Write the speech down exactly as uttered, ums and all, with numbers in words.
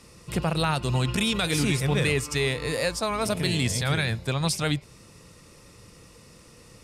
che parlato noi prima che lui sì, rispondesse. È, è stata una cosa bellissima, veramente. La nostra vittoria.